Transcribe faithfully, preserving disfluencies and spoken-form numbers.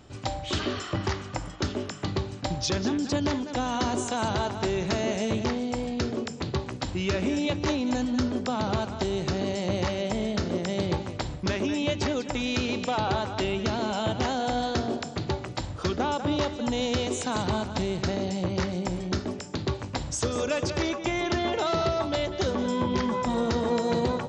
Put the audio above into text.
जन्म जन्म का साथ है ये, यही यकीनन बात है, नहीं ये झूठी बात यारा, खुदा भी अपने साथ है। सूरज की किरणों में तुम हो,